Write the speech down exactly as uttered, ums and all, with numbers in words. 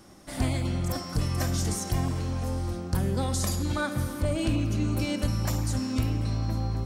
Hands that could touch the sky. I lost my faith, you gave it back to me.